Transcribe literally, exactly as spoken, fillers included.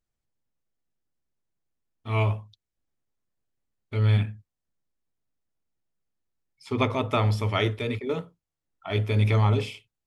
اه. تمام. صوتك قطع يا مصطفى، عيد تاني كده. عيد تاني كده معلش.